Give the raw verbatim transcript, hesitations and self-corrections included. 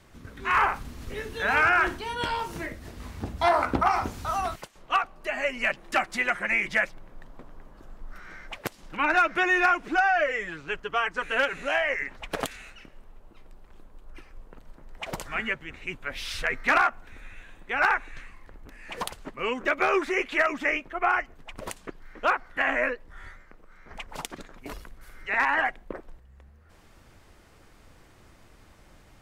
Ah! Ah! Get off me! Ah! Ah! Ah! Up the hill, you dirty-looking idiot! Come on now, Billy, now, please! Lift the bags up the hill, please! Come on, you big heap of shite! Get up! Get up! Move the booty, cutie! Come on! Up the hill! Yeah!